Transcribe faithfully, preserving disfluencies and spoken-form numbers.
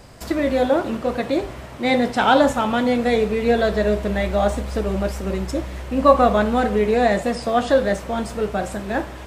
next వీడియోలో ఇంకొకటి నేను చాలా సామాన్యంగా ఈ వీడియోలో జరుగుతున్నాయి గాసిప్స్ రూమర్స్ గురించి ఇంకొక one more video as a social responsible పర్సన్గా